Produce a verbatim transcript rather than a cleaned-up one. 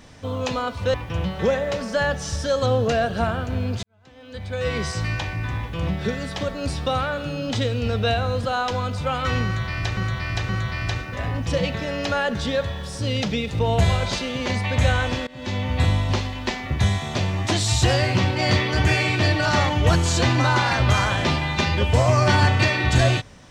Where's that silhouette I'm trying to trace? Who's putting sponge in the bells I once rung? And taking my gypsy before she's begun to sing in the meaning of what's in my mind before I can take